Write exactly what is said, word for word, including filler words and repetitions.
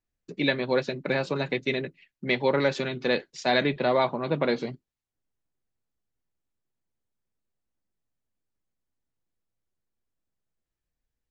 y las mejores empresas son las que tienen mejor relación entre salario y trabajo, ¿no te parece?